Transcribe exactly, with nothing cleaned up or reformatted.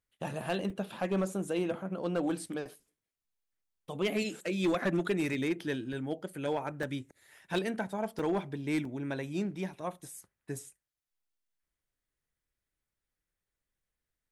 يعني هل انت في حاجه مثلا زي لو احنا قلنا ويل سميث، طبيعي اي واحد ممكن يريليت لل- للموقف اللي هو عدى بيه. هل انت هتعرف تروح بالليل والملايين دي هتعرف تس... تس...